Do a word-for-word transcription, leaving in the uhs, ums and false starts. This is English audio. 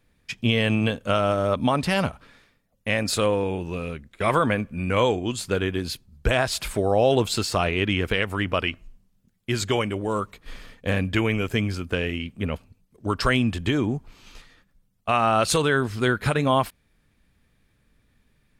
in uh, Montana. And so the government knows that it is best for all of society if everybody is going to work and doing the things that they, you know, were trained to do. Uh, so they're they're cutting off